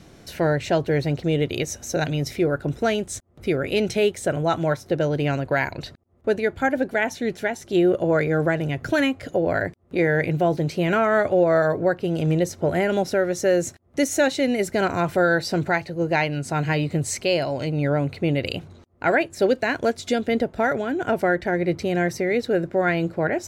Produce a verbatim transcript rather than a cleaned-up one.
for shelters and communities, so that means fewer complaints, fewer intakes, and a lot more stability on the ground. Whether you're part of a grassroots rescue, or you're running a clinic, or you're involved in T N R, or working in municipal animal services, this session is going to offer some practical guidance on how you can scale in your own community. All right, so with that, let's jump into part one of our Targeted T N R series with Brian Cordes.